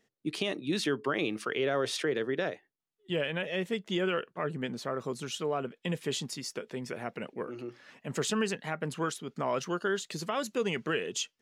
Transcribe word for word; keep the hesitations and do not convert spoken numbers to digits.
you can't use your brain for eight hours straight every day. Yeah, and I, I think the other argument in this article is there's just a lot of inefficiency st- things that happen at work. Mm-hmm. And for some reason, it happens worse with knowledge workers. Because if I was building a bridge